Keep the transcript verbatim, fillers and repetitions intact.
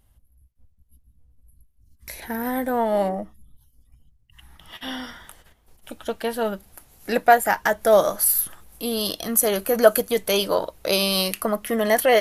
Claro. Yo creo que eso le pasa a todos. Y en serio, que es lo que yo te digo, eh, como que uno en las redes